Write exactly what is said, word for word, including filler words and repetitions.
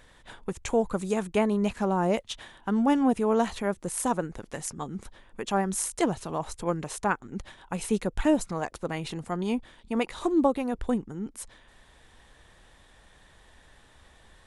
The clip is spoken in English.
with talk of Yevgeny Nikolaich, and when with your letter of the seventh of this month, which I am still at a loss to understand, I seek a personal explanation from you, you make humbugging appointments.